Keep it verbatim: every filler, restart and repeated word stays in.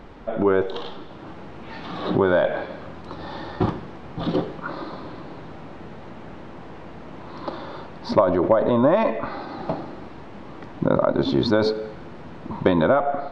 with with that. Slide your weight in there. I just use this, bend it up.